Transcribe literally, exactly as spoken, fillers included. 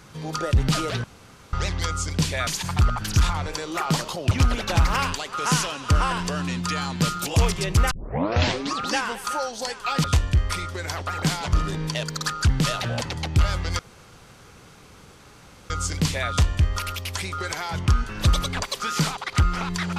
We'll better get it. Benson caps, hotter than lava, cold. You need the hot, like the sun burning, burning down the block. Or you're not, not even froze like ice. Keep it hot, hotter than ever. Benson caps, keep it hot.